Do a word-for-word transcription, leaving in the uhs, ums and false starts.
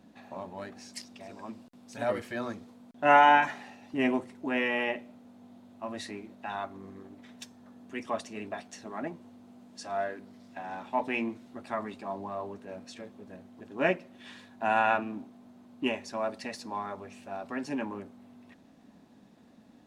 Five weeks. Game on. So how are we feeling? Uh, yeah, look, we're obviously um, pretty close to getting back to the running. So uh, hopping recovery's going well with the with the with the leg. Um, yeah, so I have a test tomorrow with uh, Brenton, and we're